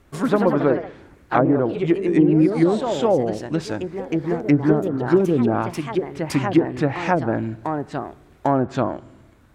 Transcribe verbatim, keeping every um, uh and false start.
For someone was like, I, you know, you, your, your soul, listen, listen is not, is not good enough to get to, to, heaven, get to heaven on its own. On its own.